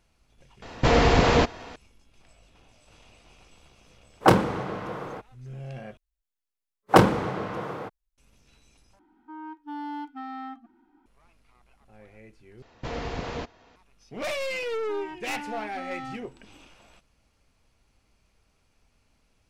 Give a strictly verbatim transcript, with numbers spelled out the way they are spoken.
You. Whee! That's why I hate you!